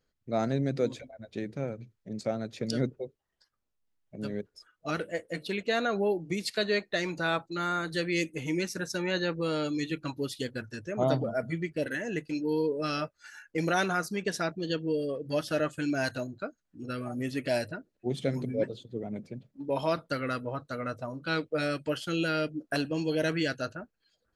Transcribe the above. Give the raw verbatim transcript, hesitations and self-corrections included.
गाने में तो अच्छा रहना चाहिए था, इंसान अच्छे नहीं हो तो। तब एनीवे। और एक्चुअली क्या है ना, वो बीच का जो एक टाइम था अपना, जब ये हिमेश रेशमिया जब म्यूजिक कंपोज किया करते थे, हाँ मतलब हाँ अभी भी कर रहे हैं, लेकिन वो अ, इमरान हाशमी के साथ में जब वो बहुत सारा फिल्म आया था उनका, मतलब म्यूजिक आया था उस टाइम तो मूवी में। बहुत अच्छे से गाने थे। बहुत तगड़ा बहुत तगड़ा था उनका, पर्सनल एल्बम वगैरह भी आता था।